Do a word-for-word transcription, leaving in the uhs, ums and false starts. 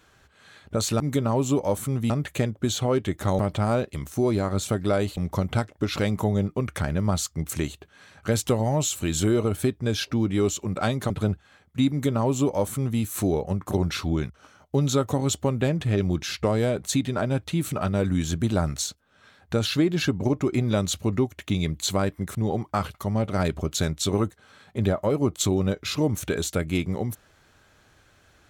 Das Land genauso offen wie Land kennt bis heute kaum Quartal im Vorjahresvergleich um Kontaktbeschränkungen und keine Maskenpflicht. Restaurants, Friseure, Fitnessstudios und Einkaufszentren blieben genauso offen wie Vor- und Grundschulen. Unser Korrespondent Helmut Steuer zieht in einer tiefen Analyse Bilanz. Das schwedische Bruttoinlandsprodukt ging im zweiten Quartal nur um acht Komma drei Prozent zurück. In der Eurozone schrumpfte es dagegen um